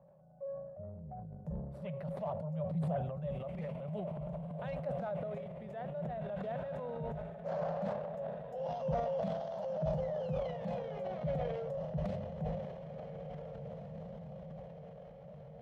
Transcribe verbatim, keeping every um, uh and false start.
Si è incazzato il mio pisello nella B M W. Ha incazzato il pisello nella B M W.